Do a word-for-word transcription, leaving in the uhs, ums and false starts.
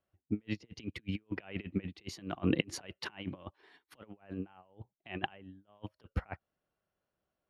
meditating to your guided meditation on Insight Timer for a while now, and I love the practice